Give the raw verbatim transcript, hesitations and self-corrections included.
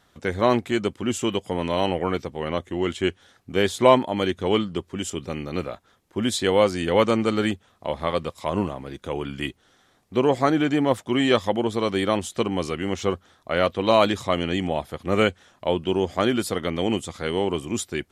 تهران کې د پولیسو د قومندانانو غونډې ته په وینا کې وویل چې د اسلام عملي کول د پولیسو دنده نه ده. پولیس یوازې یوه دنده لري او هغه د قانون عملي کول دي. د روحاني له دې مفکورې یا خبرو سره د ایران ستر مذهبي مشر آیت الله علي خامنه‌ای موافق نه دی او د روحاني له څرګندونو څخه یوه ورځ وروسته